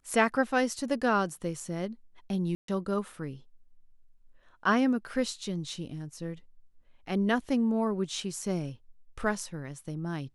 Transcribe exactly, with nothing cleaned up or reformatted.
Sacrifice to the gods, they said, and you shall go free. I am a Christian, she answered, and nothing more would she say, press her as they might.